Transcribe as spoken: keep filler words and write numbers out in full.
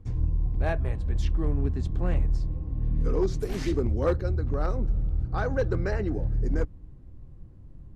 Batman's been screwing with his plans. Do those things even work underground? I read the manual. It never...